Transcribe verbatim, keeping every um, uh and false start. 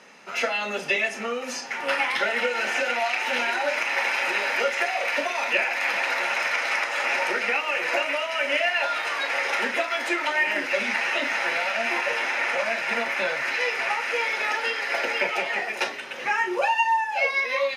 Try on those dance moves? Yeah. Ready for the set of awesome now? Yeah. Let's go! Come on! Yeah! We're going! Come on! Yeah! You're coming too, Brandon! What do you think, Brianna? Go ahead, get up there. Run! Woo!